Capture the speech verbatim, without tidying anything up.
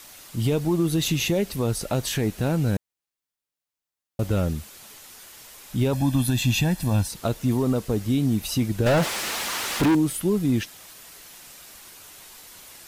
Я буду защищать вас от шайтана. Адан. Я буду защищать вас от его нападений всегда, при условии, что